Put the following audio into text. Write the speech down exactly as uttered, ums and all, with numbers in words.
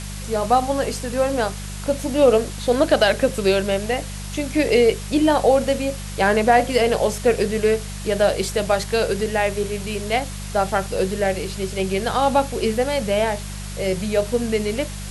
Ya ben buna işte diyorum ya, katılıyorum. Sonuna kadar katılıyorum hem de. Çünkü e, illa orada bir, yani belki de hani Oscar ödülü ya da işte başka ödüller verildiğinde, daha farklı ödüller de işin içine girdiğinde, aa bak bu izlemeye değer e, bir yapım denilip